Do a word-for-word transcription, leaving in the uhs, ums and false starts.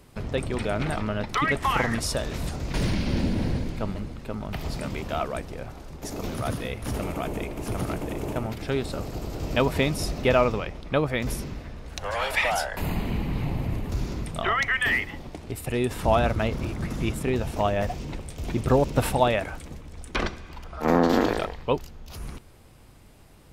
Take your gun. I'm gonna keep it for myself. Come on, come on. There's gonna be a guy right here. He's coming right there. He's coming right there. He's coming right there. Come on, show yourself. No offense. Get out of the way. No offense. No offense. Oh. Throwing grenade. He threw fire, mate. He, he threw the fire. He brought the fire. Oh.